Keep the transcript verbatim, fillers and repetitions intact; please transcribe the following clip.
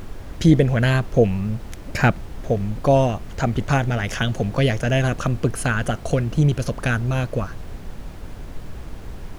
พี่เป็นหัวหน้าผมครับผมก็ทำผิดพลาดมาหลายครั้งผมก็อยากจะได้รับคำปรึกษาจากคนที่มีประสบการณ์มากกว่า